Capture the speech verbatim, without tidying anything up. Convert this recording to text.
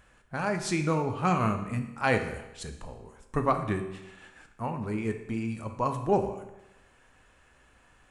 "I see no harm in either," said Polwarth, "provided only it be above board."